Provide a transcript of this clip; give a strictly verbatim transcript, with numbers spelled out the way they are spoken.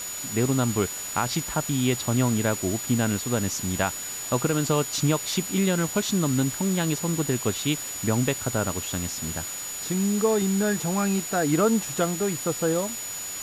내로남불 아시타비의 전형이라고 비난을 쏟아냈습니다. 어, 그러면서 징역 십일 년을 훨씬 넘는 형량이 선고될 것이 명백하다라고 주장했습니다. 증거인멸 정황이 있다, 이런 주장도 있었어요.